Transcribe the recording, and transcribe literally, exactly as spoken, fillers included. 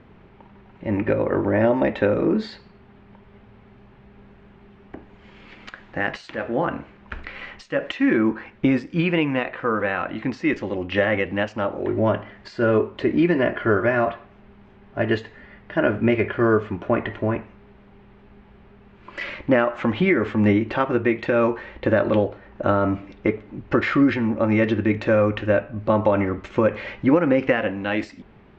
and go around my toes. That's step one. Step two is evening that curve out. You can see it's a little jagged, and that's not what we want. So to even that curve out, I just kind of make a curve from point to point. Now from here, from the top of the big toe to that little um, protrusion on the edge of the big toe to that bump on your foot, you want to make that a nice